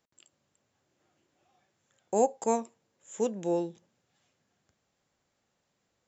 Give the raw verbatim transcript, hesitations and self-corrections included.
окко футбол